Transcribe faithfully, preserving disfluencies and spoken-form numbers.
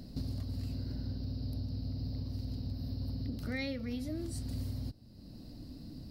Gray reasons?